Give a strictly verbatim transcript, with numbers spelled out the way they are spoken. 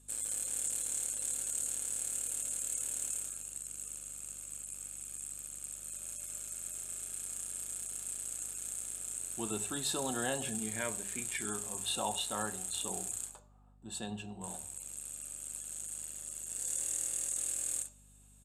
With a three-cylinder engine, you have the feature of self-starting, so this engine will